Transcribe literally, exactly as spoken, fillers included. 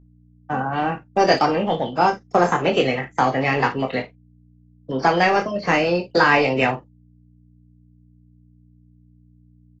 อ่าเออแต่ตอนนั้นของผมก็โทรศัพท์ไม่ติดเลยนะเสาสัญญาณดับหมดเลยผมจำได้ว่าต้องใช้ไลน์อย่างเดียว